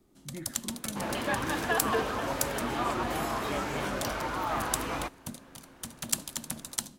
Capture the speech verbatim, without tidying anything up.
Disfruten.